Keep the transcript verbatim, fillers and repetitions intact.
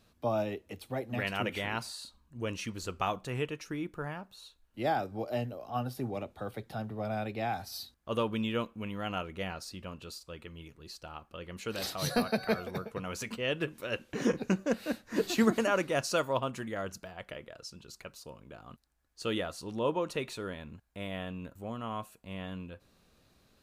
but it's right next Ran to Ran out of tree. gas when she was about to hit a tree, perhaps? Yeah, and honestly, what a perfect time to run out of gas. Although when you don't, when you run out of gas, you don't just like immediately stop. Like I'm sure that's how I thought cars worked when I was a kid. But she ran out of gas several hundred yards back, I guess, and just kept slowing down. So yeah, so Lobo takes her in, and Voronov and